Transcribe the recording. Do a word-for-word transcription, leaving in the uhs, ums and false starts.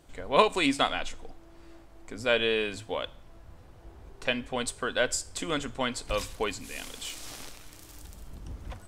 Okay, well, hopefully he's not magical. Because that is, what? ten points per... That's two hundred points of poison damage.